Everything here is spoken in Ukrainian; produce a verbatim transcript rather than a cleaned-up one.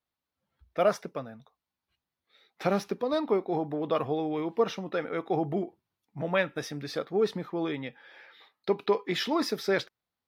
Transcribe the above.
Тарас Степаненко. Тарас Степаненко, у якого був удар головою у першому таймі, у якого був момент на сімдесят восьмій хвилині. Тобто йшлося все ж